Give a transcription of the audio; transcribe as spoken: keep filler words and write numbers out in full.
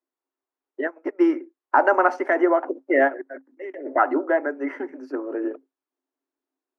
Ya mungkin di Anda manastik aja waktunya, ya, lupa juga nanti gitu sebenarnya.